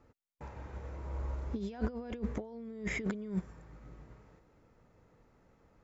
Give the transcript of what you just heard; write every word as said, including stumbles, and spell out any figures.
я говорю полную фигню